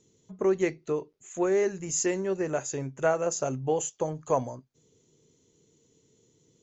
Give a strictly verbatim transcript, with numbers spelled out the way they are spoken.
proyecto fue el diseño de las entradas al Boston Common.